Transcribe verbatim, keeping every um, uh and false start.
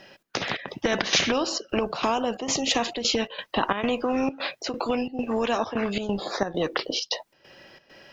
Der Beschluss, lokale wissenschaftliche Vereinigungen zu gründen, wurde auch in Wien verwirklicht.